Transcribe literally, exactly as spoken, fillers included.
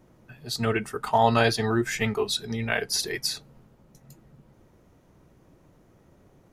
is noted for colonizing roof shingles in the United States.